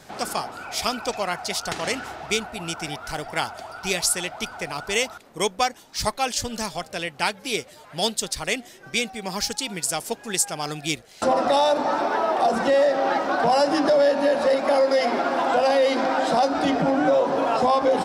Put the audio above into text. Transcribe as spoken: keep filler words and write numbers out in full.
দফা শান্ত করার চেষ্টা করেন বিএনপির নীতি নির্ধারকরা। টিয়ার সেলে টিকতে না পেরে রোববার সকাল সন্ধ্যা হরতালের ডাক দিয়ে মঞ্চ ছাড়েন বিএনপি মহাসচিব মির্জা ফখরুল ইসলাম আলমগীর। সরকার আজকে পরাজিত হয়েছে, সেই কারণেই তারা এই শান্তিপূর্ণ সমাবেশ